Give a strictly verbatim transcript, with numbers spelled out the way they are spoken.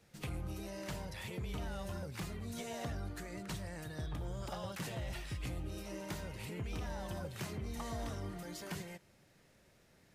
Hear me out, hear me out, yeah. 괜찮아 뭐 어때? Hear me out, hear me out, hear me out.